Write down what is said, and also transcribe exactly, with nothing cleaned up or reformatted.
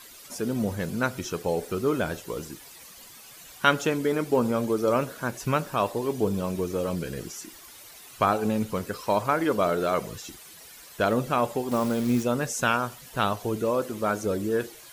مسئله مهم نتیشه پا افتاده و لجبازی. همچنین بین بنیانگذاران حتما توافق بنیانگذاران بنویسید. فرق نمی‌کنه که خواهر یا برادر باشید. در اون توافق نامه میزان سهم، تعهدات، وظایف